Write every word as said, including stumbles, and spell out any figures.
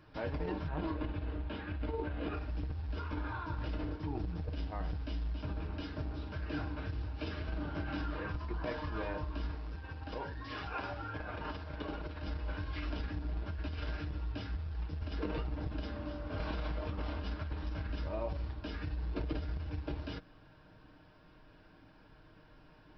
Right again, huh? Boom. Alright. Let's get back to that. Oh. Oh.